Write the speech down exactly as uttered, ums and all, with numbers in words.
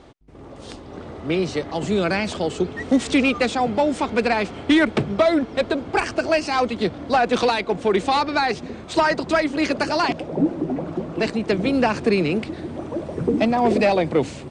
Mensen, als u een rijschool zoekt, hoeft u niet naar zo'n BOVAG-bedrijf. Hier, Beun heeft een prachtig lesautootje. Laat u gelijk op voor uw vaarbewijs. Sla je toch twee vliegen tegelijk? Leg niet de wind achterin, Ink. En nou een verdelingproef.